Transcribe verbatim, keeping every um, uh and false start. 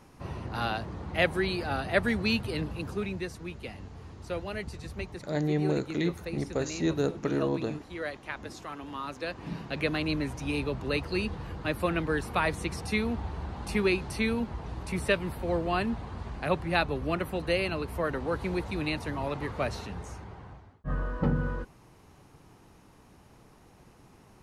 uh, every uh, every week, in, including this weekend. So I wanted to just make this quick video to give you a face to the name of helping you here at Capistrano Mazda. Again, my name is Diego Blakely. My phone number is five six two, two eight two, two seven four one. I hope you have a wonderful day, and I look forward to working with you and answering all of your questions.